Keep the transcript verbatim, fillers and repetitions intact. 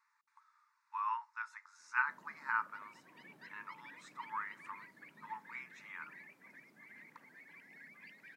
Well, this exactly happens in an old story from Norwegia.